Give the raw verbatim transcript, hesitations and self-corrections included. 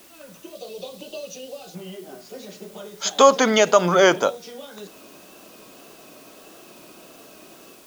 Что ты мне там это?